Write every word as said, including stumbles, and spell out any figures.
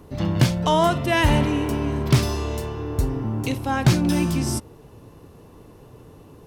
Oh, Daddy, if I could make you